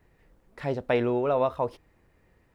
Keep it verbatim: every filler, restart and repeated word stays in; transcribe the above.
ใครจะไปรู้เราว่าเขา